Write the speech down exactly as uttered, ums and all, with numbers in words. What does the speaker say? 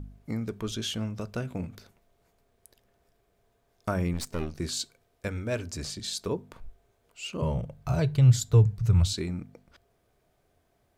in the position that I want. I install this emergency stop, so I can stop the machine